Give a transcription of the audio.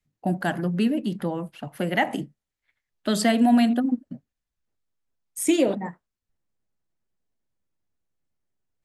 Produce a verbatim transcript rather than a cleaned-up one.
con Carlos Vives y todo, o sea, fue gratis. Entonces hay momentos, sí, o sea,